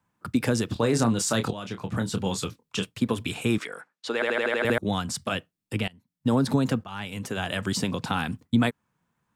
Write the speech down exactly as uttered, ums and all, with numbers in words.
because it plays on the psychological principles of just people's behavior. So they're, they're, they're, they're once, but again, no one's going to buy into that every single time. You might